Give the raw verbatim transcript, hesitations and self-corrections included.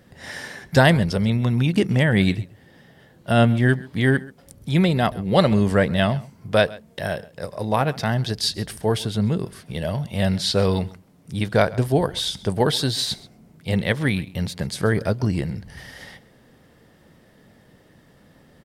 Diamonds. I mean, when you get married, um, you're you're you may not want to move right now, but uh, a lot of times it's it forces a move, you know. And so you've got divorce. Divorce is in every instance very ugly and